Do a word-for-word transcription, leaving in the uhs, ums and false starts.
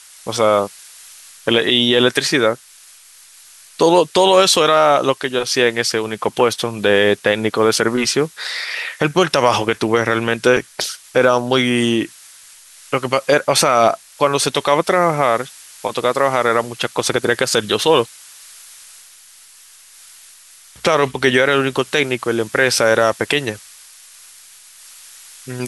O sea, ele- y electricidad. Todo, todo eso era lo que yo hacía en ese único puesto de técnico de servicio. El puerta trabajo que tuve realmente era muy, lo que, pa- era- o sea, cuando se tocaba trabajar, cuando tocaba trabajar eran muchas cosas que tenía que hacer yo solo. Claro, porque yo era el único técnico y la empresa era pequeña.